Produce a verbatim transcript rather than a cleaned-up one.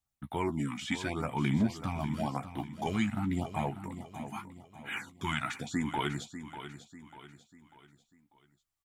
Kolmion sisällä oli mustalla maalattu koiran ja auton kuva. Koirasta sinkoili.